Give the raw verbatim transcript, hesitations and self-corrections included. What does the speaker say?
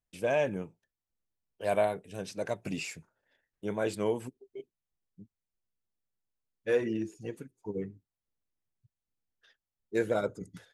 velho era antes da Capricho. E o mais novo é isso, sempre foi. Exato.